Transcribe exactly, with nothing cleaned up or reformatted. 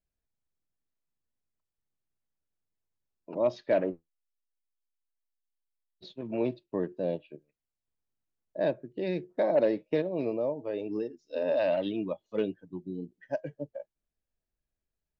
Nossa, cara, isso é muito importante. É, porque, cara, e querendo ou não, velho, inglês é a língua franca do mundo.